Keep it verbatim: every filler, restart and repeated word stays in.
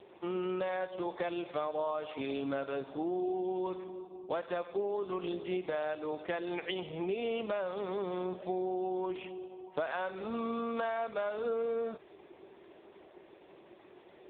الناس كالفراش المبثوث وتكون الجبال كالعهن المنفوش فأما من